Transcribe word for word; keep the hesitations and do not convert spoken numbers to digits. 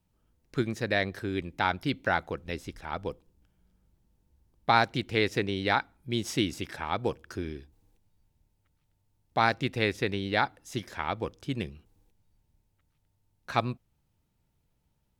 พึงแสดงคืนตามที่ปรากฏในสิกขาบทปาติเทสนียะมีสี่สิกขาบทคือปาติเทสนียะสิกขาบทที่หนึ่งคำ